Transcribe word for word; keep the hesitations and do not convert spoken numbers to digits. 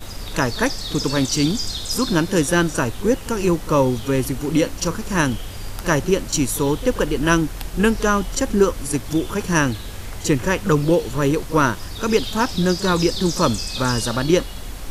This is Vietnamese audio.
cải cách thủ tục hành chính, rút ngắn thời gian giải quyết các yêu cầu về dịch vụ điện cho khách hàng, cải thiện chỉ số tiếp cận điện năng, nâng cao chất lượng dịch vụ khách hàng, triển khai đồng bộ và hiệu quả các biện pháp nâng cao điện thương phẩm và giá bán điện.